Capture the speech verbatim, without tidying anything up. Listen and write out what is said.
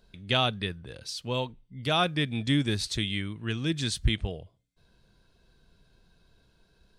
God did this. Well, God didn't do this to you. Religious people